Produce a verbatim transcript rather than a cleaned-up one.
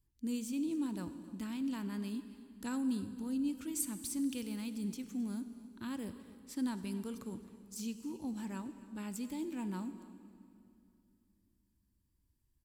नैजिनि मादाव दाइन लानानै गावनि बयनिख्रुइ साबसिन गेलेनाय दिन्थिफुङो आरो सोनाब बेंगलखौ जिगु अभाराव बाजिदाइन रानाव